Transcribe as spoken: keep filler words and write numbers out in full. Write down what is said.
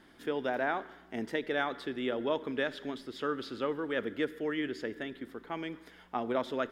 fill that out and take it out to the uh, welcome desk once the service is over. We have a gift for you to say thank you for coming. Uh, we'd also like